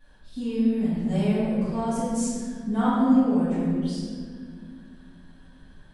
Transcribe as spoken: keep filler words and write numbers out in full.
Here and there were closets, not only wardrobes.